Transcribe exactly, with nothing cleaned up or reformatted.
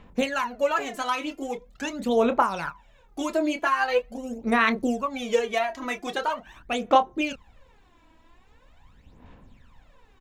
เห็นหลังกูแล้วเห็นสไลด์ที่กูขึ้นโชว์หรือเปล่าล่ะกูจะมีตาอะไรกูงานกูก็มีเยอะแยะทำไมกูจะต้องไปก๊อปปี้